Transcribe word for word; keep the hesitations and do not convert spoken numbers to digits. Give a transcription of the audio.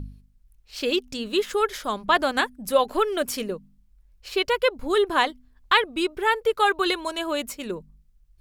সেই টিভি শোর সম্পাদনা জঘন্য ছিল। সেটাকে ভুলভাল আর বিভ্রান্তিকর বলে মনে হয়েছিল।